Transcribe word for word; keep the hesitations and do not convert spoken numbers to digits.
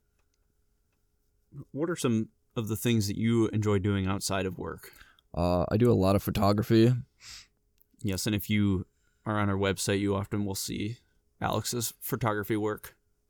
What are some of the things that you enjoy doing outside of work? Uh, I do a lot of photography. Yes, and if you are on our website, you often will see Alex's photography work.